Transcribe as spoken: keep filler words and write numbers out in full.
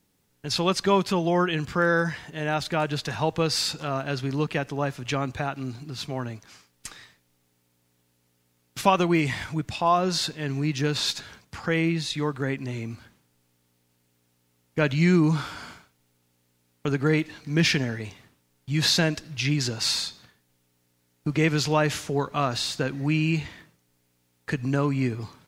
And so let's go to the Lord in prayer and ask God just to help us uh, as we look at the life of John Paton this morning. Father, we, we pause and we just praise your great name. God, you are the great missionary. You sent Jesus, who gave his life for us that we could know you,